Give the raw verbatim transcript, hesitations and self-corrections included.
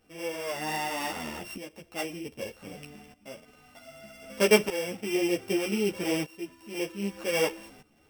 sia toccare poi dopo si mette lì, se non si, si, si, si